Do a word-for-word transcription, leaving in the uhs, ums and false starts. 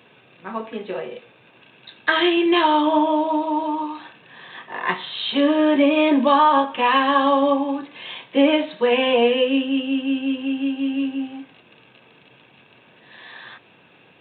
I hope you enjoy it. I know I shouldn't walk out this way.